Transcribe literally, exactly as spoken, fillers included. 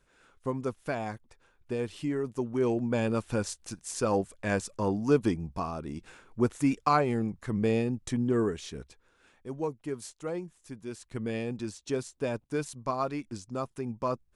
from the fact that here the will manifests itself as a living body, with the iron command to nourish it. And what gives strength to this command is just that this body is nothing but